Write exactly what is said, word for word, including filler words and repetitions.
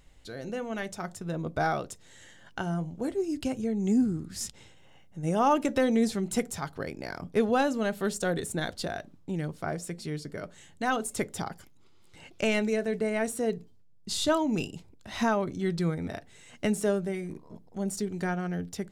And then when I talk to them about um, where do you get your news? And they all get their news from TikTok right now. It was when I first started Snapchat, you know, five, six years ago. Now it's TikTok. And the other day I said, show me how you're doing that. And so they, one student got on her TikTok